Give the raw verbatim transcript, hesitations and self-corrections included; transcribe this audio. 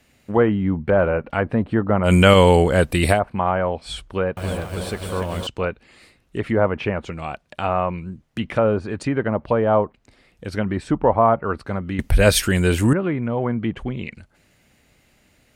way you bet it, I think you're going to know at the half mile split, at the six furlong split, if you have a chance or not. Um, because it's either going to play out, it's going to be super hot, or it's going to be pedestrian. There's really no in between.